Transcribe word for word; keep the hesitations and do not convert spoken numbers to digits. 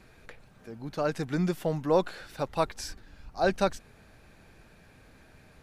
Der gute alte Blinde vom Blog verpackt Alltags